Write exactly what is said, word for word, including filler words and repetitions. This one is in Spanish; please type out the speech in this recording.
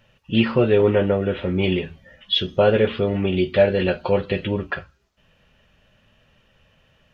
Hijo de una noble familia, su padre fue un militar de la corte turca.